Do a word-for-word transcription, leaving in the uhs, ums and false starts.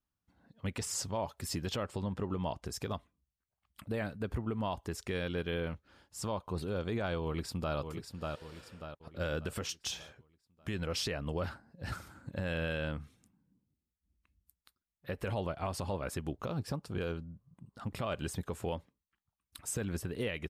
om ikke svake sider, så i hvert fall noen problematiske da. Det, det problematiske eller svake hos Øvig er jo liksom der at, liksom der, liksom der, liksom der, uh, det først begynner å skje noe uh, etter halvveis, altså halvveis i boka, ikke sant? Vi, han klarer liksom ikke å få selve sitt eget